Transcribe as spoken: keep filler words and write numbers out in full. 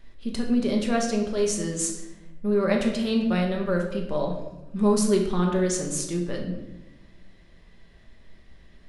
He took me to interesting places, and we were entertained by a number of people, mostly ponderous and stupid.